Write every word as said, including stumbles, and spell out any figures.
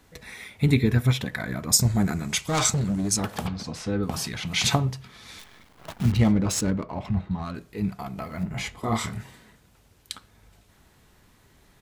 Integrierter Verstecker, ja, das nochmal in anderen Sprachen. Und wie gesagt, das ist dasselbe, was hier schon stand. Und hier haben wir dasselbe auch nochmal in anderen Sprachen.